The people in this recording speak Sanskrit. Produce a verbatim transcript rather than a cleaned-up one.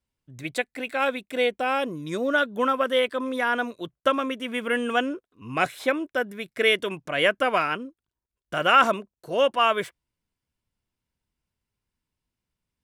द्विचक्रिकाविक्रेता न्यूनगुणवदेकं यानम् उत्तममिति विवृण्वन् मह्यं तत् विक्रेतुं प्रयत्तवान् तदाहं कोपाविष्टः।